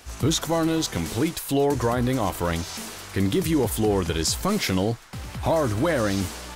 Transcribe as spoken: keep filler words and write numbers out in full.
Husqvarna's complete floor grinding offering can give you a floor that is functional, hard-wearing,